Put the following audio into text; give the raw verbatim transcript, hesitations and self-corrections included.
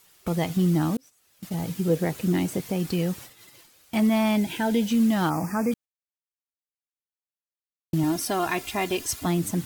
people that he knows, that he would recognize that they do? And then, how did you know? How did you know? So I tried to explain some